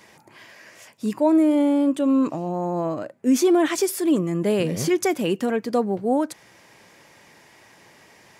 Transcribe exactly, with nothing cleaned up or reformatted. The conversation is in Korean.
이거는 좀 어, 의심을 하실 수는 있는데 네. 실제 데이터를 뜯어보고